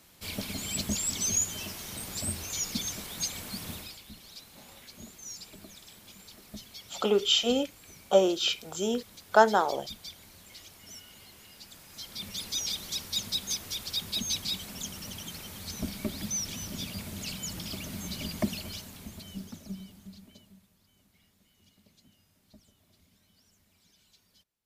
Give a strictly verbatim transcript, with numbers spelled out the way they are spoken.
Включи эйч ди каналы.